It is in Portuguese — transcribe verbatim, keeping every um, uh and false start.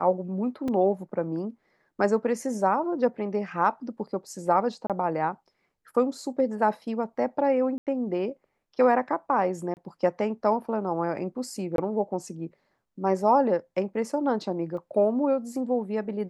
algo muito novo para mim, mas eu precisava de aprender rápido, porque eu precisava de trabalhar. Foi um super desafio até para eu entender que eu era capaz, né? Porque até então eu falei, não, é, é impossível, eu não vou conseguir. Mas olha, é impressionante, amiga, como eu desenvolvi habilidades